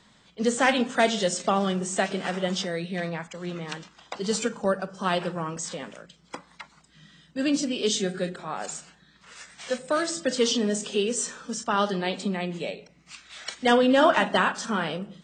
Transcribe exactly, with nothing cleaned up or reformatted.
In deciding prejudice following the second evidentiary hearing after remand, the district court applied the wrong standard. Moving to the issue of good cause. The first petition in this case was filed in nineteen ninety-eight. Now we know at that time